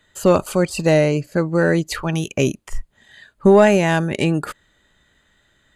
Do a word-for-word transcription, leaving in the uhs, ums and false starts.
Thought for today, February twenty-eighth. Who I am in